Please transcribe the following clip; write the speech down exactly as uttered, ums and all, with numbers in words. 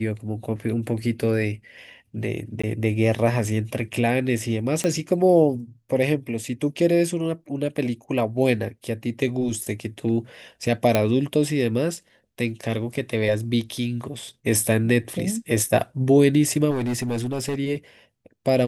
iba como un, copi- un poquito de, de, de, de guerras así entre clanes y demás, así como, por ejemplo, si tú quieres una, una película buena, que a ti te guste, que tú sea para adultos y demás, te encargo que te veas Vikingos, está en Netflix, Ok. está buenísima, buenísima, es una serie para